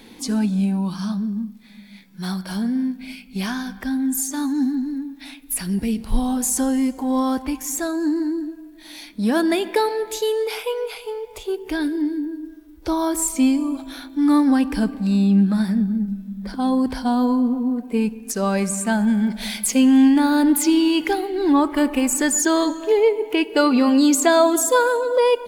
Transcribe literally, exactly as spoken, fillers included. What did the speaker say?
再搖撼，矛盾也更深。曾被破碎過的心，讓你今天輕輕貼近，多少安慰及疑問，偷偷的再生。情難自禁，我卻其實屬於極度容易受傷的